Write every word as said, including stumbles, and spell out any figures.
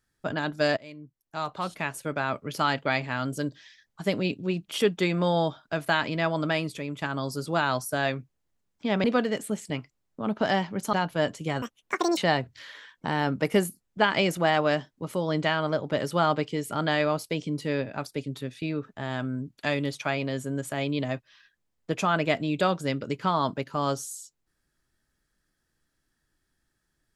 put an advert in our podcast for about retired greyhounds, and I think we we should do more of that, you know, on the mainstream channels as well. So, yeah, anybody that's listening, we want to put a retired advert together, show, um, because that is where we're we're falling down a little bit as well. Because I know I was speaking to I was speaking to a few um, owners, trainers, and they're saying, you know, they're trying to get new dogs in, but they can't because